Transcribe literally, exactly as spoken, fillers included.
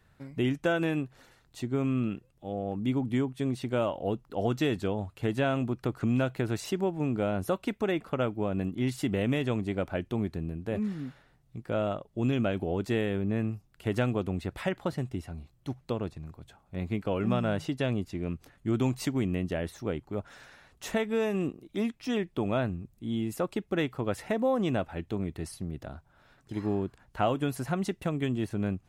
근데 일단은 지금 어, 미국 뉴욕 증시가 어, 어제죠. 개장부터 급락해서 십오 분간 서킷 브레이커라고 하는 일시 매매 정지가 발동이 됐는데 음. 그러니까 오늘 말고 어제는 개장과 동시에 팔 퍼센트 이상이 뚝 떨어지는 거죠. 예, 그러니까 얼마나 음. 시장이 지금 요동치고 있는지 알 수가 있고요. 최근 일주일 동안 이 서킷 브레이커가 세 번이나 발동이 됐습니다. 그리고 다우존스 삼십 평균 지수는